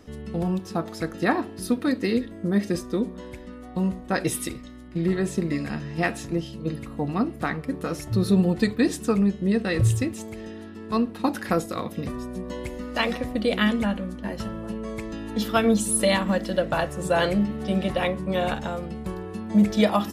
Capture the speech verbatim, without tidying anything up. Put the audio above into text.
und habe gesagt, ja, super Idee, möchtest du? Und da ist sie. Liebe Selina, herzlich willkommen. Danke, dass du so mutig bist und mit mir da jetzt sitzt und Podcast aufnimmst. Danke für die Einladung gleich einmal. Ich freue mich sehr, heute dabei zu sein, den Gedanken ähm, mit dir auch